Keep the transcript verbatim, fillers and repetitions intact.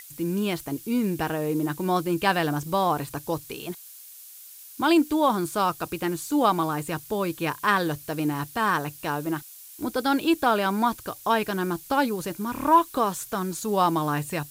miesten ympäröiminä, kun me oltiin kävelemässä baarista kotiin. Mä olin tuohon saakka pitänyt suomalaisia poikia ällöttävinä ja päällekäyvinä, mutta ton Italian matka aikana mä tajusin, että mä rakastan suomalaisia